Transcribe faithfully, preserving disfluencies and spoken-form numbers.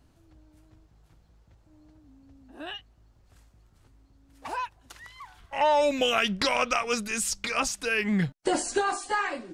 Oh my god, that was disgusting! Disgusting!